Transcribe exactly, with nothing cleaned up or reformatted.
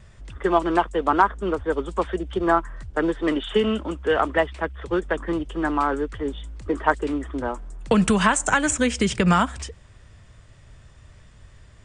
Können wir auch eine Nacht übernachten, das wäre super für die Kinder. Dann müssen wir nicht hin und äh, am gleichen Tag zurück. Dann können die Kinder mal wirklich den Tag genießen da. Und du hast alles richtig gemacht.